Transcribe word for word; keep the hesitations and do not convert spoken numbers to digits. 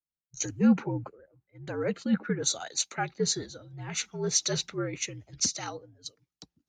The new program indirectly criticized practices of nationalist desperation and Stalinism.